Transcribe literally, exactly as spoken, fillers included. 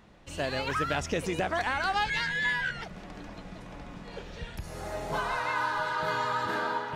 Said it was the best kiss he's ever had. Oh my God!